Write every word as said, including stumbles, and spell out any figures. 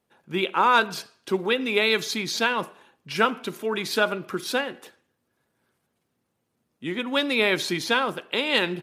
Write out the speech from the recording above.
the odds to win the A F C South jumped to forty-seven percent. You could win the A F C South and